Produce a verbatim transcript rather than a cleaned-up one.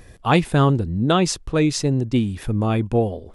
I found a nice place in the D for my ball.